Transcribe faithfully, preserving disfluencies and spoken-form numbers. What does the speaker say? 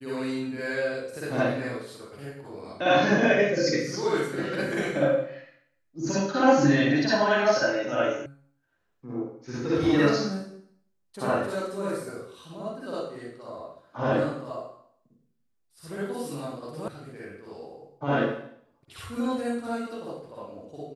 病院でセットで寝落ちとか結構な。確かに。すごいですね。そっからですね、めっちゃハマりましたね、トライズ。もうずっと聞いてました。めちゃくちゃトライズハマってたっていうか、はい、なんか、それこそなんかトライかけてると、はい、曲の展開とかとかもこ